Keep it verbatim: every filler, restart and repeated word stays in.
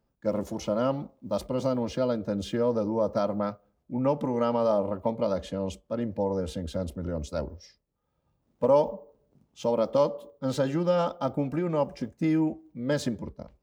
que reforçarem després d'anunciar la intenció de dur a terme un nou programa de recompra d'accions per import de cinc-cents milions d'euros. Però, sobretot, ens ajuda a complir un objectiu més important,